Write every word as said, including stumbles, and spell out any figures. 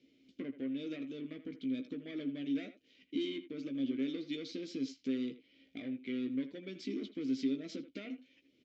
propone darle una oportunidad como a la humanidad, y pues la mayoría de los dioses, este, aunque no convencidos, pues deciden aceptar.